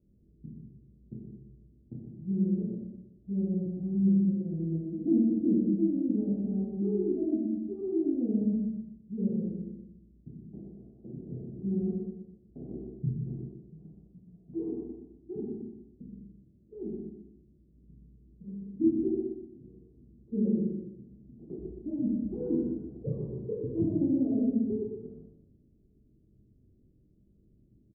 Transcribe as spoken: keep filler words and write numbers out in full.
There was almost a feeling that things outside. What are you guys doing in there? Good. No? Yeah. Good. Good. Good. Hey, come. Just, just go away. Just